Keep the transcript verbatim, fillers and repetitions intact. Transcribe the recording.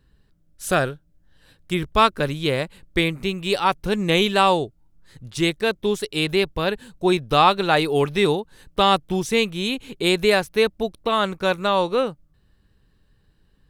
Sir, कृपा करियै painting गी हत्थ नेईं लाओ। जेकर तुस एह्दे पर कोई दाग लाई ओड़दे ओ, तां तुसें गी एह्दे आस्तै भुगतान करना होग।